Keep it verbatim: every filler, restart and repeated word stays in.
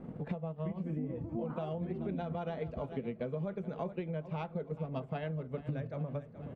Cover raus. Und darum, ich bin da, war da echt aufgeregt. Also heute ist ein aufregender Tag, heute müssen wir mal feiern, heute wird vielleicht auch mal was